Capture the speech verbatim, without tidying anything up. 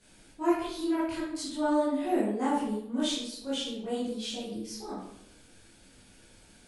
Why could he not come to dwell in her lovely, mushy, squishy, wadey, shady swamp?